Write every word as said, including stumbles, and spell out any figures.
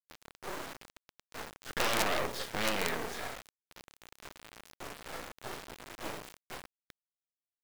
Scars, fans.